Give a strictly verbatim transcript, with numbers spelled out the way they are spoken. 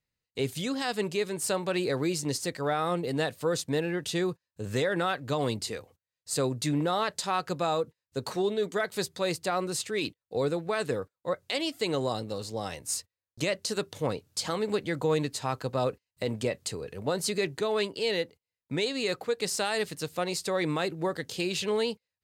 If you haven't given somebody a reason to stick around in that first minute or two, they're not going to. So do not talk about the cool new breakfast place down the street or the weather or anything along those lines. Get to the point. Tell me what you're going to talk about and get to it. And once you get going in it, maybe a quick aside, if it's a funny story, might work occasionally,